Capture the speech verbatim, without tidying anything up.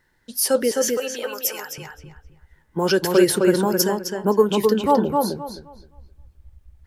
Idź sobie ze swoimi emocjami. Może twoje supermoce mogą ci w tym pomóc.